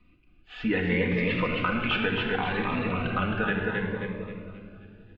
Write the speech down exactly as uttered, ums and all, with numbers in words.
Sie ernährt sich von angeschwemmten Algen und anderen